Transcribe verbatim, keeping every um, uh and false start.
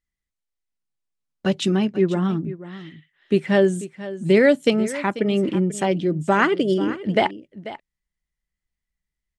But you might be but wrong. You might be wrong. Because, because there are things there are happening things inside happening your inside body, body that, that